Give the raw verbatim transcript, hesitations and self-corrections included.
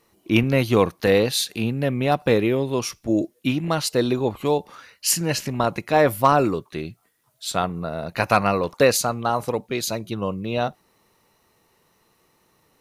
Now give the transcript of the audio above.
Είναι γιορτές, είναι μια περίοδος που είμαστε λίγο πιο συναισθηματικά ευάλωτοι σαν καταναλωτές, σαν άνθρωποι, σαν κοινωνία.